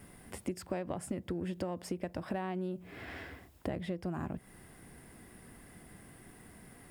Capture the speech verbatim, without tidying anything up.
estetickú aj vlastne tú, že toho psíka to chráni. Takže je to náročné.